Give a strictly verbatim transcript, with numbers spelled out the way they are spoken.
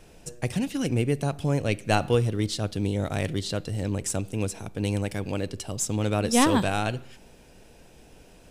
I kind of feel like maybe at that point, like that boy had reached out to me or I had reached out to him, like something was happening and like I wanted to tell someone about it yeah. so bad.